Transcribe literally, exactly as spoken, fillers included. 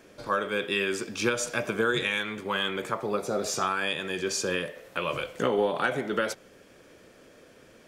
Part of it is just at the very end when the couple lets out a sigh and they just say, I love it. Oh, well, I think the best